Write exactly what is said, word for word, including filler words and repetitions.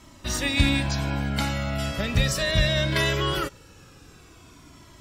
Sweet and this